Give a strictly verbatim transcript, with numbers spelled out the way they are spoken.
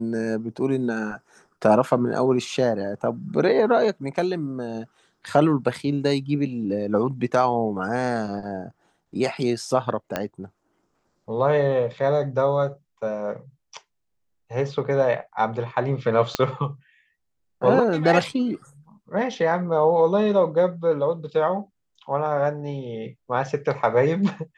بتقول ان تعرفها من اول الشارع. طب ايه رأيك نكلم خاله البخيل ده يجيب ال- العود بتاعه معاه، يحيي السهرة بتاعتنا. والله خالك دوت آه، تحسه كده عبد الحليم في نفسه. والله اه ده ماشي. بخيل. ماشي يا عم، هو والله لو جاب العود بتاعه وانا هغني مع ست الحبايب